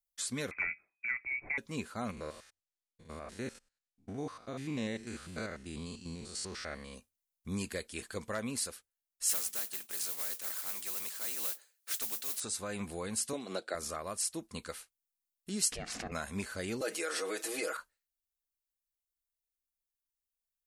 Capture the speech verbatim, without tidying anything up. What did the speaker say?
Смерть от них ангелов. Бог обвиняет их в гордыне и незаслушании. Никаких компромиссов. Создатель призывает архангела Михаила, чтобы тот со своим воинством наказал отступников. Естественно, Михаил одерживает верх.